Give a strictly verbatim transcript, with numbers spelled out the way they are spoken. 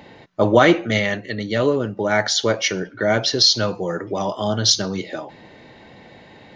A white man in a yellow and black sweatshirt grabs his snowboard while on a snowy hill.